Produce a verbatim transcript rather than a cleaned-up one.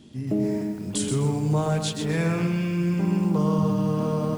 Too much in love.